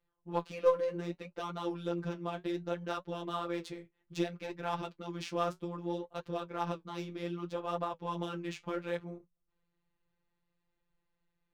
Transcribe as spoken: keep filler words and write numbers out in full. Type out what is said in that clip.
વકીલોને નૈતિકતાના ઉલ્લંઘન માટે દંડ આપવામાં આવે છે, જેમ કે ગ્રાહકનો વિશ્વાસ તોડવો અથવા ગ્રાહકના ઈમેલનો જવાબ આપવામાં નિષ્ફળ રહેવું.